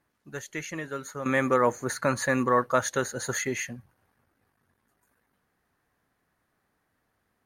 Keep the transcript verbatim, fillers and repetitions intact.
The station is also a member of Wisconsin Broadcasters Association.